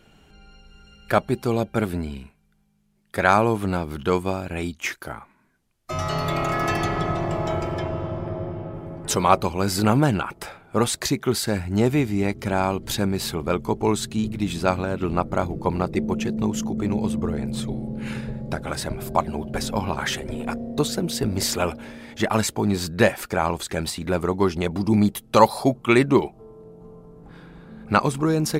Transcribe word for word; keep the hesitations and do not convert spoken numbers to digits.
Kapitola první. Královna vdova Rejčka. Co má tohle znamenat? Rozkřikl se hněvivě král Přemysl Velkopolský, když zahlédl na prahu komnaty početnou skupinu ozbrojenců. Takhle jsem vpadnout bez ohlášení a to jsem si myslel, že alespoň zde v královském sídle v Rogožně budu mít trochu klidu. Na ozbrojence